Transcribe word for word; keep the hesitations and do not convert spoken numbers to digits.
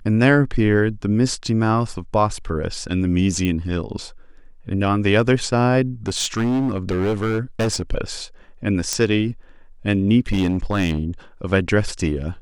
And there appeared the misty mouth of Bosporus and the Mysian hills, and on the other side the stream of the river Aesopus, and the city and Nepean plain of Adrestia.